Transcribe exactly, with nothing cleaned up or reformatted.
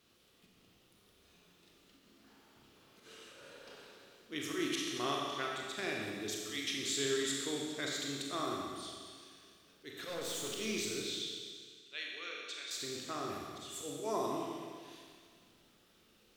We've reached Mark chapter ten in this preaching series called Testing Times. Because for Jesus, they were testing times. For one,